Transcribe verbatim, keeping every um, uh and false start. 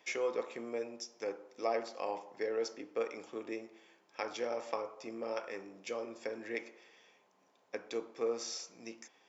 show documents the lives of various people, including Hajjah Fatimah and John Frederick Adolphus Nick.